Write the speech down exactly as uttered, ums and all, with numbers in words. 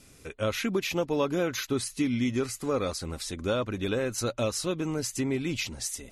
Ошибочно полагают, что стиль лидерства раз и навсегда определяется особенностями личности,